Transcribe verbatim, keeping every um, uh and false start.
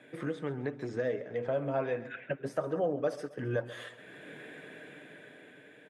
فلوس من النت ازاي يعني؟ فاهم؟ هل احنا بنستخدمه بس في ال...